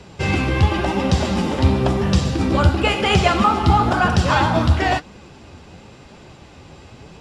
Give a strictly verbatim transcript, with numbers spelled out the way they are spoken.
¿Por qué te llaman borracha?